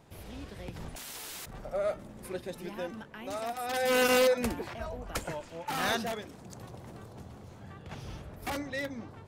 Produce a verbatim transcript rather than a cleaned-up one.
Friedrich. Äh, vielleicht kann ich die mitnehmen. Nein! Oh, oh, oh. Ich hab ihn. Fang Leben!